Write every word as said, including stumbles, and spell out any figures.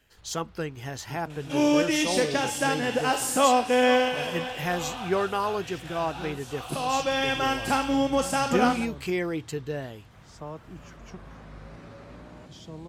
Something has happened in their soul. It has your knowledge of God made a difference? Do you carry today